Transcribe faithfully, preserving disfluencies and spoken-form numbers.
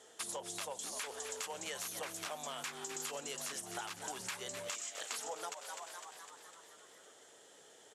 Soft, soft, soft, Tony and soft, come on. Tony and sister, who's the enemy?